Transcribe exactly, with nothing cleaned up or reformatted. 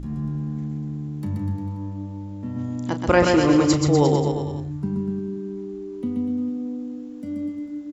Отправь его мыть пол.